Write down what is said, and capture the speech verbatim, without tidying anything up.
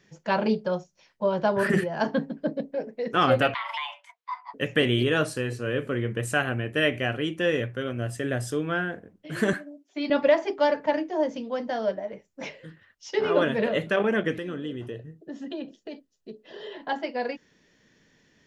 carritos cuando está aburrida. No, está... es peligroso eso, ¿eh? Porque empezás a meter el carrito y después cuando haces la suma... Sí, no, pero hace car- carritos de cincuenta dólares. Yo ah, digo, bueno, pero... está bueno que tenga un límite. Sí, sí, sí. Hace carritos